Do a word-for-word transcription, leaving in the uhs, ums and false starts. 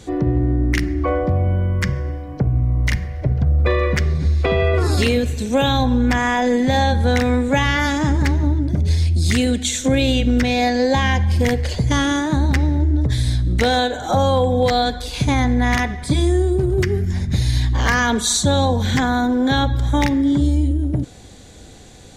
You throw my love around, you treat me like a clown, but oh, what can I do? I'm so hung up on you.